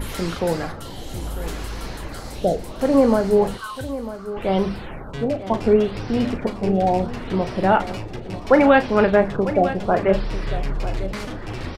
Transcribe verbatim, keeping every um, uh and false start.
from corner. So, putting in my water, putting in my water again, you're not pottery, you need to put some air to mop it up. When you're working on a vertical surface like this,